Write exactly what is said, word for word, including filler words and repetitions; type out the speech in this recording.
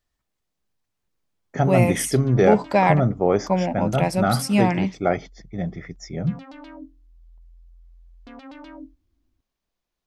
Kann man die Puedes Stimmen der buscar Common Voice como Spender otras nachträglich opciones leicht identifizieren?